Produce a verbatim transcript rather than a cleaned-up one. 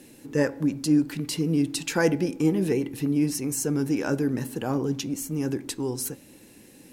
that we do continue to try to be innovative in using some of the other methodologies and the other tools that